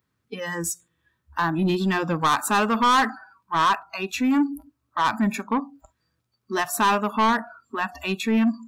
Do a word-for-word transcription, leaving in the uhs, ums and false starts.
is um, you need to know the right side of the heart, right atrium, right ventricle, left side of the heart, left atrium,